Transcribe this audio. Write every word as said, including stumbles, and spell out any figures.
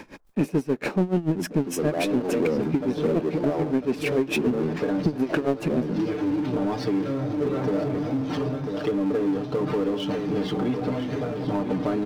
It is a common misconception to confuse document registration with the granting. Que en nombre de Dios Todopoderoso y Jesucristo nos acompañe.